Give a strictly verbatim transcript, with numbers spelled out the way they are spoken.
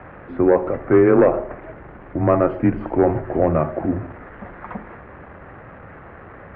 Sela kapela u manastirskom konaku.